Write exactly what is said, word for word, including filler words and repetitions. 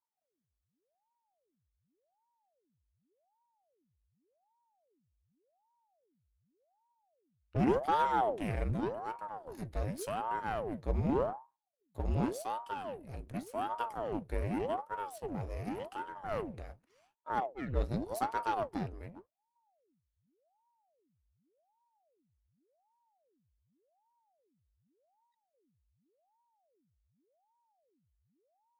¿Pero qué? ¿De verdad? Entonces, ¿cómo? ¿Cómo así que el presidente como que debe ir por encima de él? ¿Qué le manda? No sé, no sé qué te darme.